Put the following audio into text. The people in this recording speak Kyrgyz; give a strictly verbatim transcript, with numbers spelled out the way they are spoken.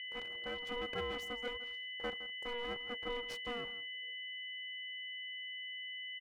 жана бир нерседен коркуп калуу, өкүнүчтүү.